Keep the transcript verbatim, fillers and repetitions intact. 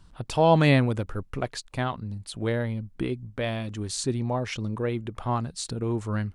A tall man with a perplexed countenance, wearing a big badge with City Marshal engraved upon it, stood over him.